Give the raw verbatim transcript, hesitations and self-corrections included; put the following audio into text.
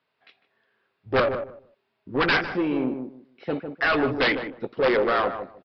But we're not seeing him elevate the play around him.